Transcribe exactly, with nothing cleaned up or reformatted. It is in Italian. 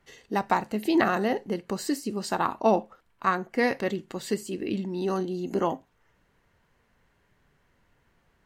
La parte finale del possessivo sarà ho, anche per il possessivo il mio libro.